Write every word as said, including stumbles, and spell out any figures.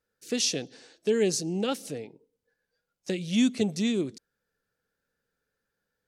Sufficient. There is nothing that you can do